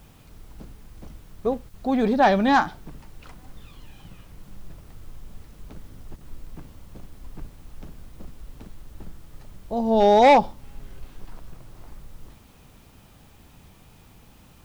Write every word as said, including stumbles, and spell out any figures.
แล้วกูอยู่ที่ไหนวะเนี่ยโอ้โห